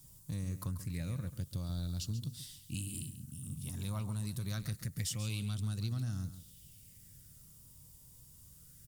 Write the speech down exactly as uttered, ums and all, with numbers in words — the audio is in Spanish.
eh, conciliador respecto al asunto. Y, y ya leo alguna editorial que es que P S O E y Más Madrid van a